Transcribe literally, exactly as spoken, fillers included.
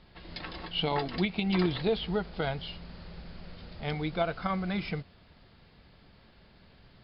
So we can use this rip fence, and we got a combination